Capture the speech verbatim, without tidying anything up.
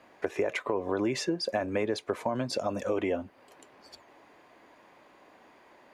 for theatrical releases and made his performance on the Odeon.